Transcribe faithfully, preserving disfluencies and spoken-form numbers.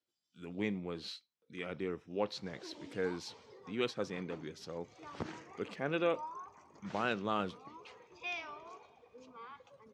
the win was the idea of what's next, because the U S has the N W S L, but Canada, by and large,